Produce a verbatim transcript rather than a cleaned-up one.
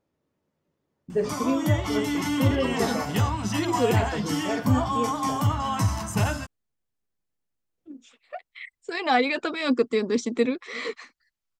Descriure l'estructura d'una dona, figurates internes i externes. そういうのありがた迷惑って言うんだ知ってる？